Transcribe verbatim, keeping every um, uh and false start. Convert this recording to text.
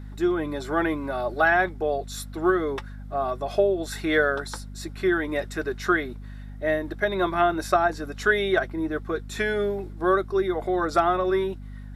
doing is running uh, lag bolts through uh, the holes here, securing it to the tree. And depending upon the size of the tree, I can either put two vertically or horizontally